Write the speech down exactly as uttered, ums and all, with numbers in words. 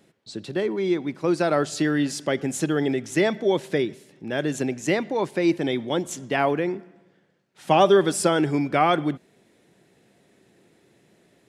So today we, we close out our series by considering an example of faith, and that is an example of faith in a once doubting father of a son whom God would